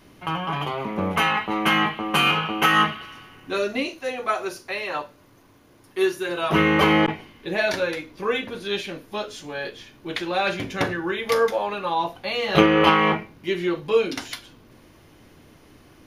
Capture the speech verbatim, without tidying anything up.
Now the neat thing about this amp is that um, it has a three position foot switch which allows you to turn your reverb on and off and gives you a boost.